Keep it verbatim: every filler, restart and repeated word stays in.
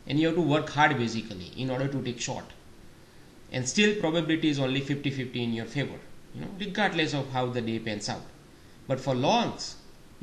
and you have to work hard basically in order to take shot, and still probability is only fifty fifty in your favor, you know, regardless of how the day pans out. But for longs,